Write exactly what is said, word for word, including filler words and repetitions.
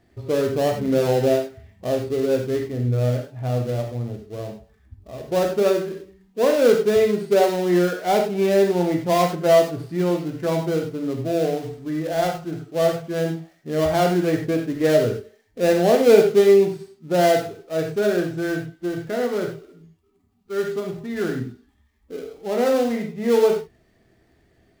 started talking about all that uh, so that they can uh, have that one as well. Uh, but uh, one of the things that when we are at the end, when we talk about the seals, the trumpets, and the bowls, we ask this question, you know, how do they fit together? And one of the things that I said is there's, there's kind of a, there's some theories. Whenever we deal with